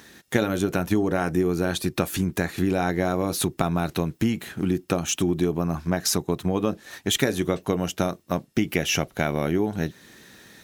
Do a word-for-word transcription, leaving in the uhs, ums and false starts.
Kellemes délután, jó rádiózást itt a fintech világával. Szuppán Márton Pík ül itt a stúdióban a megszokott módon, és kezdjük akkor most a, a píkes sapkával, jó? Egy